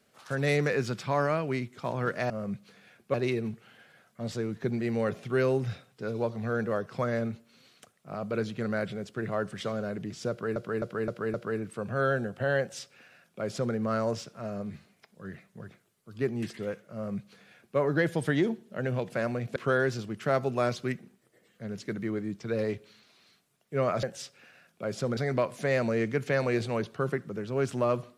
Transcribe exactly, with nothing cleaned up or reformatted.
Her name is Atara. We call her um, Buddy, and honestly, we couldn't be more thrilled to welcome her into our clan. Uh, but as you can imagine, it's pretty hard for Shelly and I to be separated, separated, separated, separated, separated from her and her parents by so many miles. Um, we're, we're, we're getting used to it. Um, but we're grateful for you, our New Hope family. Prayers as we traveled last week, and it's good to be with you today. You know, by so many, thinking about family, a good family isn't always perfect, but there's always love.